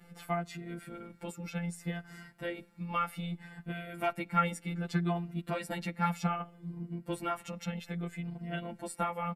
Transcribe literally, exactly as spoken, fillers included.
trwać w posłuszeństwie tej mafii watykańskiej, dlaczego i to jest najciekawsza poznawczo część tego filmu, nie? No, postawa